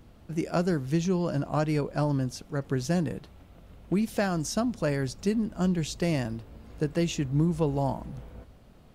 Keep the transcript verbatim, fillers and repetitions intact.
of the other visual and audio elements represented, we found some players didn't understand that they should move along.